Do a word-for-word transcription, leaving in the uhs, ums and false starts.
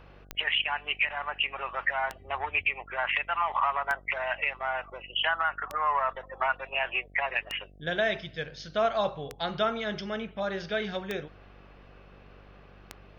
کێشیان کەرامەتی مرۆڤەکان نەبوونی دیموکراسی دەما و خاڵانن کە ئێمە دەستنیشانمان کردووە بەتەمان بەنیازین کارە نەسن. لەلایەکی تر ستار ئاپۆ ئەندامی ئەنجومەنی پارێزگای هەولێر